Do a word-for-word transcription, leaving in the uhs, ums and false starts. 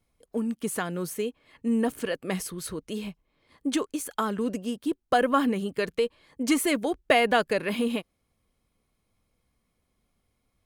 ان کسانوں سے نفرت محسوس ہوتی ہے جو اس آلودگی کی پرواہ نہیں کرتے جسے وہ پیدا کر رہے ہیں۔